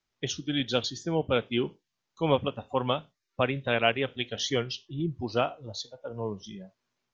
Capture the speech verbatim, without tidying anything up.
és utilitzar el sistema operatiu com a plataforma per integrar-hi aplicacions i imposar la seva tecnologia.